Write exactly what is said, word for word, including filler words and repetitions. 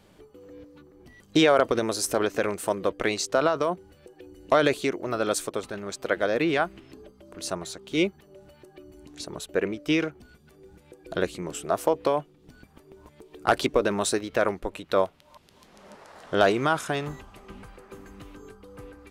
Y ahora podemos establecer un fondo preinstalado o elegir una de las fotos de nuestra galería. Pulsamos aquí, pulsamos permitir, elegimos una foto. Aquí podemos editar un poquito la imagen.